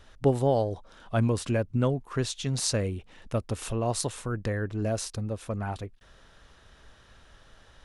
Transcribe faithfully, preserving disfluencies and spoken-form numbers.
Above all, I must let no Christian say that the philosopher dared less than the fanatic.